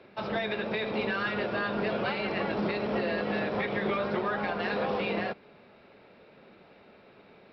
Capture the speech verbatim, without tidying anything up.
Musgrave in the fifty-nine is on pit lane, and the, pit, uh, the picture goes to work on that machine.